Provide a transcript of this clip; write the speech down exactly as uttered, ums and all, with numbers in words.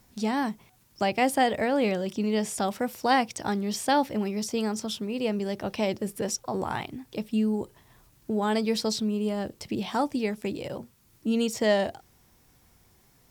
Yeah. Like I said earlier, like you need to self-reflect on yourself and what you're seeing on social media and be like, okay, does this align? If you wanted your social media to be healthier for you, you need to